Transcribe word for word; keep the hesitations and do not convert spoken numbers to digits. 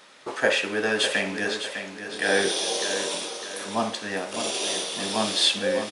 pressure with those fingers, go from one to the other in one smooth